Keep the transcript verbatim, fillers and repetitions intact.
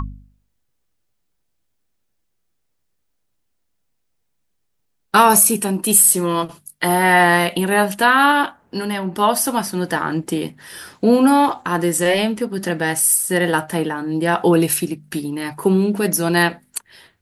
Oh sì, tantissimo. Eh, in realtà non è un posto, ma sono tanti. Uno, ad esempio, potrebbe essere la Thailandia o le Filippine, comunque zone